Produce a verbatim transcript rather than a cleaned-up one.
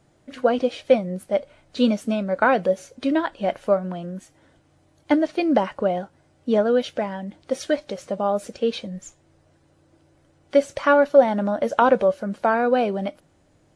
whitish fins that, genus name regardless, do not yet form wings; and the finback whale, yellowish brown, the swiftest of all cetaceans. This powerful animal is audible from far away when it